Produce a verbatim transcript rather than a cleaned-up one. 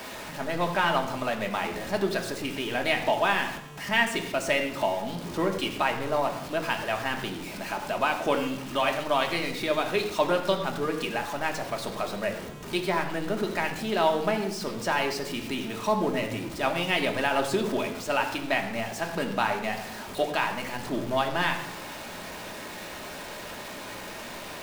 ทำให้เขากล้าลองทำอะไรใหม่ๆถ้าดูจากสถิติแล้วเนี่ยบอกว่า ห้าสิบเปอร์เซ็นต์ ของธุรกิจไปไม่รอดเมื่อผ่านไปแล้วห้าปีนะครับแต่ว่าคนร้อยทั้งร้อยก็ยังเชื่อว่าเฮ้ยเขาเริ่มต้นทำธุรกิจแล้วเขาน่าจะประสบความสำเร็จอีกอย่างหนึ่งก็คือการที่เราไม่สนใจสถิติหรือข้อมูลในอดีตเอาง่ายๆอย่างเวลาเราซื้อหวยสลากกินแบ่งเนี่ยสักหนึ่งใบเนี่ยโอกาสในการถูกน้อยมาก